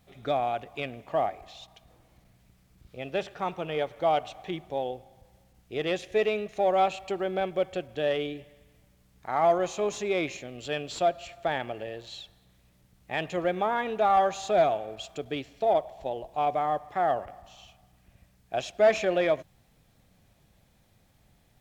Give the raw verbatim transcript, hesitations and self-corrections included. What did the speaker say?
God in Christ. In this company of God's people, it is fitting for us to remember today our associations in such families and to remind ourselves to be thoughtful of our parents, especially of